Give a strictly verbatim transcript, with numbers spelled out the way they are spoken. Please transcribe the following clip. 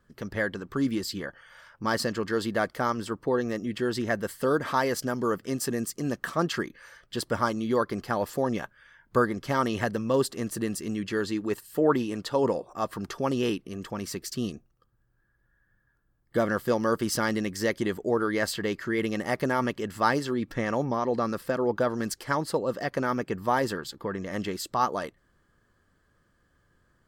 compared to the previous year. My Central Jersey dot com is reporting that New Jersey had the third highest number of incidents in the country, just behind New York and California. Bergen County had the most incidents in New Jersey with forty in total, up from twenty-eight in twenty sixteen. Governor Phil Murphy signed an executive order yesterday creating an economic advisory panel modeled on the federal government's Council of Economic Advisors, according to N J Spotlight.